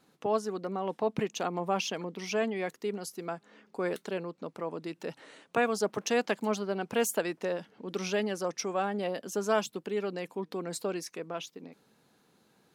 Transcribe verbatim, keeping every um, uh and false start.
pozivu da malo popričamo o vašem udruženju i aktivnostima koje trenutno provodite. Pa evo za početak možda da nam predstavite Udruženje za očuvanje, za zaštitu prirodne i kulturno-istorijske baštine.